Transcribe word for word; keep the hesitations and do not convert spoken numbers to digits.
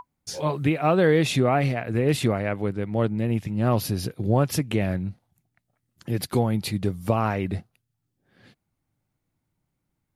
Well, the other issue I have, the issue I have with it more than anything else is, once again, it's going to divide